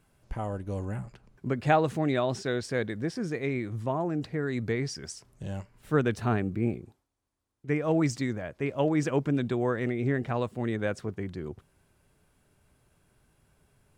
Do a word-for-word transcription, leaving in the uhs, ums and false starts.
power to go around. But California also said this is a voluntary basis yeah. for the time being. They always do that. They always open the door, and here in California, that's what they do.